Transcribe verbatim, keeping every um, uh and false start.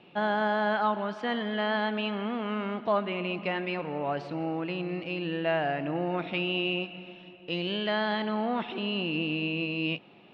أرسلنا من قبلك من رسول إلا نوحي إلا نوحي